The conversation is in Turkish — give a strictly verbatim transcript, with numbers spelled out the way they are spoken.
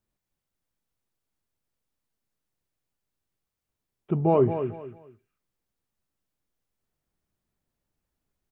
The Boys.